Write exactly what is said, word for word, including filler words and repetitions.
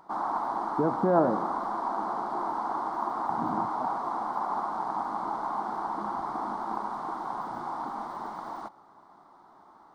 Jeff Terry.